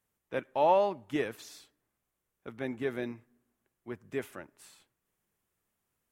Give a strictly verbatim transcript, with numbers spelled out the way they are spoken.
that all gifts have been given with difference.